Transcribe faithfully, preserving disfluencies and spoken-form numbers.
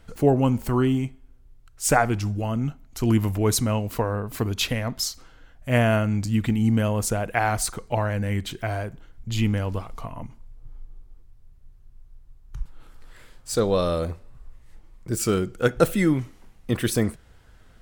four one three Savage one to leave a voicemail for, for the champs. And you can email us at ask r n h at gmail dot com. So, uh, it's a, a, a few interesting